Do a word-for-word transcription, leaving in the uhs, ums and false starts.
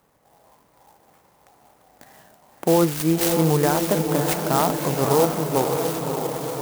поззи симулятор качка в роблокс